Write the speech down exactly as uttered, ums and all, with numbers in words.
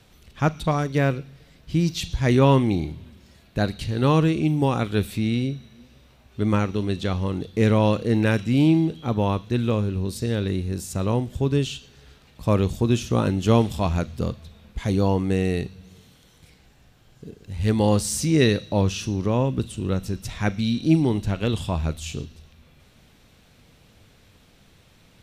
حتی اگر هیچ پیامی در کنار این معرفی به مردم جهان ارائه ندیم، ابا عبدالله الحسین علیه السلام خودش کار خودش رو انجام خواهد داد. پیام حماسی عاشورا به صورت طبیعی منتقل خواهد شد.